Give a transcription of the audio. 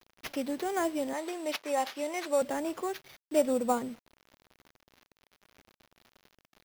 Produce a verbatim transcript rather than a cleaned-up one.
Instituto Nacional de Investigaciones Botánicos de Durban.